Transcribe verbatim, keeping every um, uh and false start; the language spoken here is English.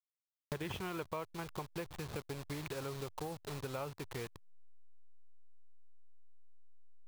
Additional apartment complexes have been built along the coast in the last decade.